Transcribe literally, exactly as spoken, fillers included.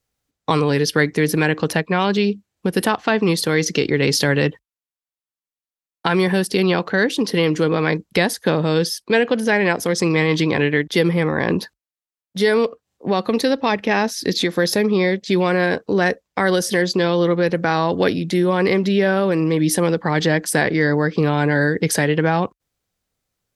on the latest breakthroughs in medical technology with the top five news stories to get your day started. I'm your host, Danielle Kirsch, and today I'm joined by my guest co-host, Medical Design and Outsourcing Managing Editor, Jim Hammerend. Jim, welcome to the podcast. It's your first time here. Do you want to let our listeners know a little bit about what you do on M D O and maybe some of the projects that you're working on or excited about?